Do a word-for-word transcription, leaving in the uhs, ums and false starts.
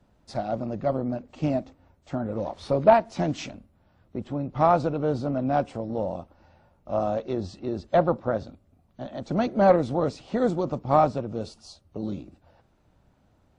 have, and the government can't turn it off. So that tension between positivism and natural law uh, is, is ever present. And, and to make matters worse, here's what the positivists believe.